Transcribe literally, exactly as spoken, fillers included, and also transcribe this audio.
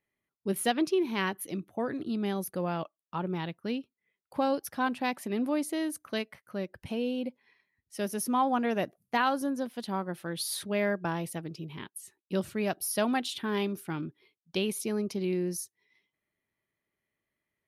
With seventeen hats, important emails go out automatically. Quotes, contracts, and invoices, click, click, paid. So it's a small wonder that thousands of photographers swear by seventeen hats. You'll free up so much time from day-stealing to-dos.